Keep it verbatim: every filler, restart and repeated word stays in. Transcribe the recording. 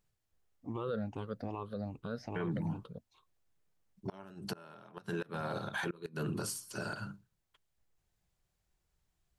بدل انت كنت بلعب بدل، كنت لسه بلعب بدل انت. فالورانت عامة لعبة حلوة جدا، بس